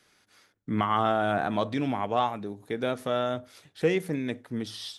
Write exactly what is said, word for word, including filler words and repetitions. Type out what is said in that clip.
مع مقضينه مع بعض وكده، فشايف انك مش